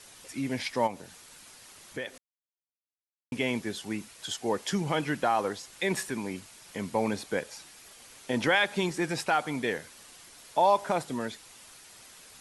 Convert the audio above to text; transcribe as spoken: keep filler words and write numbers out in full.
It's even stronger. Bet game this week to score two hundred dollars instantly in bonus bets. And DraftKings isn't stopping there. All customers